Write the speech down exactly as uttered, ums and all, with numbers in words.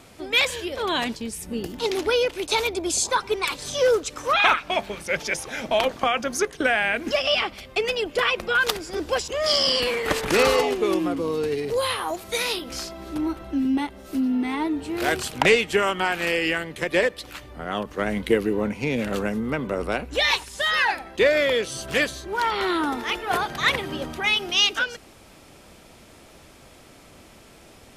Missed you. Oh, aren't you sweet? And the way you pretended to be stuck in that huge crack. Oh, that's just all part of the plan. Yeah, yeah, yeah. And then you dive bombed into the bush. There you go, my boy. Wow, thanks. M ma magic? That's major money, young cadet. I'll prank everyone here. Remember that? Yes, sir! Dismiss. Wow. I grow up, I'm going to be a praying mantis. Um